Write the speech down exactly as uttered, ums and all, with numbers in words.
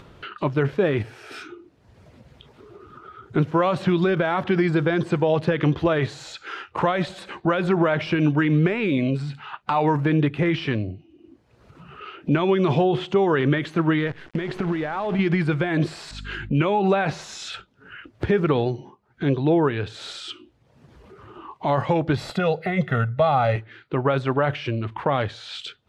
of their faith. And for us who live after these events have all taken place, Christ's resurrection remains our vindication. Knowing the whole story makes the, rea- makes the reality of these events no less pivotal and glorious. Our hope is still anchored by the resurrection of Christ.